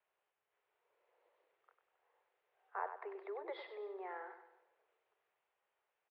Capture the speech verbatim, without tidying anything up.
А ты любишь меня?